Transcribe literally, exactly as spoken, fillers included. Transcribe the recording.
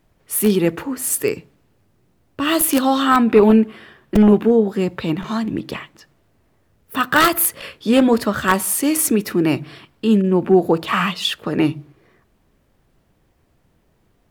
زیر پوسته. بعضی ها هم به اون نبوغ پنهان میگن. فقط یه متخصص میتونه این نبوغ رو کشف کنه.